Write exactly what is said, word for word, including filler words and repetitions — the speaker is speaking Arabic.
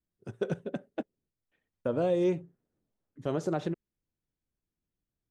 فبقى ايه، فمثلا عشان